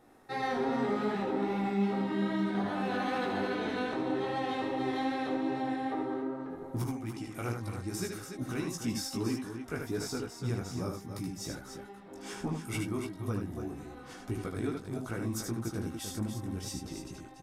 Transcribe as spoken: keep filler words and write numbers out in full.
В рубрике «Родной язык» украинский историк, профессор Ярослав Гайцяк. Он живет во Львове, преподает в Украинском католическом университете.